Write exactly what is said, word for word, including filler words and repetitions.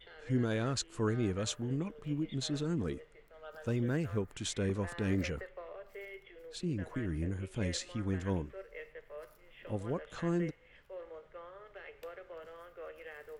who may ask for any of us will not be witnesses only. They may help to stave off danger. Seeing query in her face, he went on. Of what kind?